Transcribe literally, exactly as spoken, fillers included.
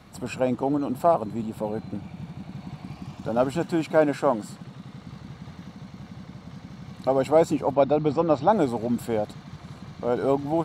Beschränkungen und fahren wie die Verrückten. Dann habe ich natürlich keine Chance. Aber ich weiß nicht, ob er dann besonders lange so rumfährt. Weil irgendwo